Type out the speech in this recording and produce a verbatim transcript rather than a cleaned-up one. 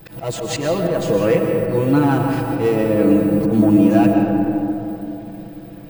Asociados de Asoret, una eh, comunidad